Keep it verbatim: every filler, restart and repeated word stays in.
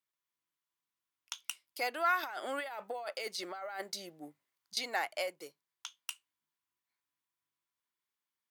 Kedu aha nri abụọ eji mara ndị Igbo: ji na ede?